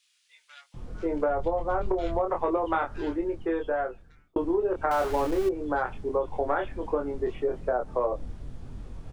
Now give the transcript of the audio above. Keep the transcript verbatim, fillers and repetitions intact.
و واقعا به عنوان حالا مسئولینی که در صدور پروانه این محصولات کمک میکنیم به شرکت ها